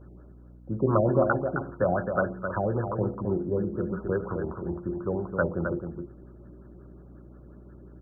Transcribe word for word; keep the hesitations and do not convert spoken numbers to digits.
Die Gemeinde Ansichtsberg weist keine kontinuierliche Bevölkerungsentwicklung seit dem